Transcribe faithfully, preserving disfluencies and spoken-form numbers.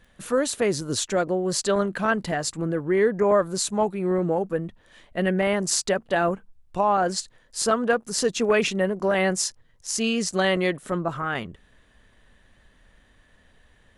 The first phase of the struggle was still in contest when the rear door of the smoking room opened and a man stepped out, paused, summed up the situation in a glance, seized Lanyard from behind.